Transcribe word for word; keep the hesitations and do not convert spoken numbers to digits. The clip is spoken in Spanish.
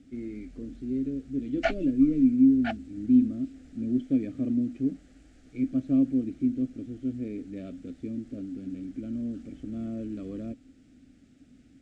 Eh, considero, bueno, yo toda la vida he vivido en, en Lima, me gusta viajar mucho, he pasado por distintos procesos de, de adaptación, tanto en el plano personal, laboral,